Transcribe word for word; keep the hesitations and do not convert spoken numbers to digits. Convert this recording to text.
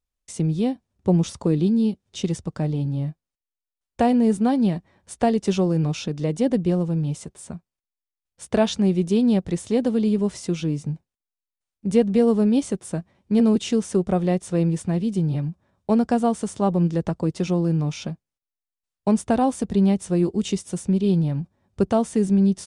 Семье по мужской линии через поколение. Тайные знания стали тяжелой ношей для деда Белого Месяца. Страшные видения преследовали его всю жизнь. Дед Белого Месяца не научился управлять своим ясновидением, он оказался слабым для такой тяжелой ноши. Он старался принять свою участь со смирением, пытался изменить